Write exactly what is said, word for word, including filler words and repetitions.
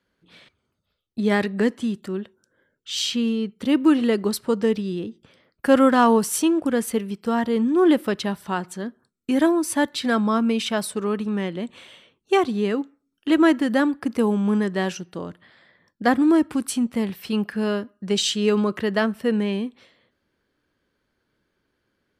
Iar gătitul și treburile gospodăriei, cărora o singură servitoare nu le făcea față, erau în sarcina mamei și a surorii mele, iar eu le mai dădeam câte o mână de ajutor, dar numai puțin tel, fiindcă, deși eu mă credeam femeie,